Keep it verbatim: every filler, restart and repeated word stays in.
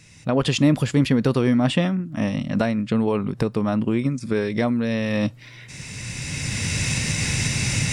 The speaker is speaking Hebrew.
למרות ששניהם חושבים שהם יותר טובים ממה שהם, עדיין ג'ון וול יותר טוב מאנדרו היגינס, וגם